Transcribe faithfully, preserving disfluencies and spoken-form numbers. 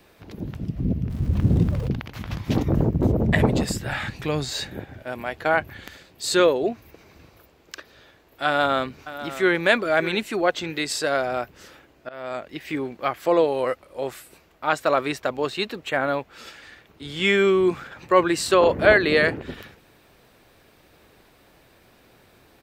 Let me just uh, close uh, my car. So, um, uh, if you remember, I mean, if you're watching this, uh, uh, if you are a follower of Hasta La Vista Boss YouTube channel, you probably saw earlier